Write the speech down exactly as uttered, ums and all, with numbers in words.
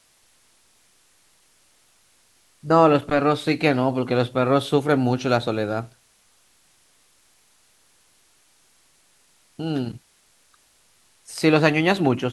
No, los perros sí que no, porque los perros sufren mucho la soledad. Mm. Si los añoñas mucho.